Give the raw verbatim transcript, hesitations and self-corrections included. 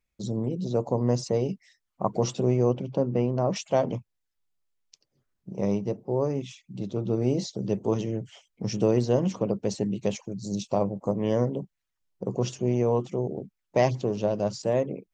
Estados Unidos, eu comecei a construir outro também na Austrália. E aí, depois de tudo isso, depois de uns dois anos, quando eu percebi que as coisas estavam caminhando, eu construí outro perto já da série.